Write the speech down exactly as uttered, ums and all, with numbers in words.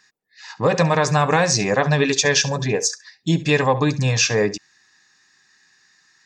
В этом разнообразии равно величайший мудрец и первобытнейшее